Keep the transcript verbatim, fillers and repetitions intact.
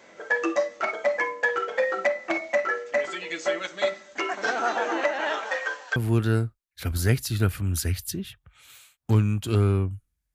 Wurde, ich glaube, sechzig oder fünfundsechzig. Und äh,